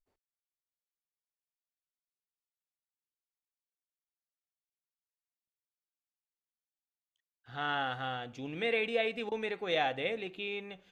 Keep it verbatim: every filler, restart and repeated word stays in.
हाँ हाँ, जून में रेडी आई थी वो मेरे को याद है, लेकिन